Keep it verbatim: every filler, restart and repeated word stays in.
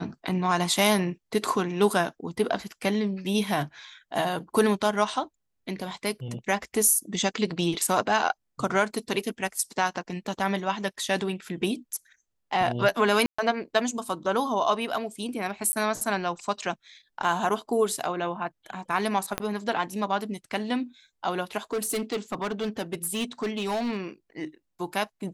انه علشان تدخل لغة وتبقى بتتكلم بيها آه، بكل منتهى الراحة، انت محتاج مم. تبراكتس بشكل كبير. سواء بقى قررت طريقة البراكتس بتاعتك انت تعمل لوحدك شادوينج في البيت، آه، مم. ولو ان انا ده مش بفضله، هو اه بيبقى مفيد. يعني انا بحس ان انا مثلا لو فتره آه، هروح كورس، او لو هت... هتعلم مع اصحابي ونفضل قاعدين مع بعض بنتكلم، او لو تروح كول سنتر، فبرضه انت بتزيد كل يوم فوكاب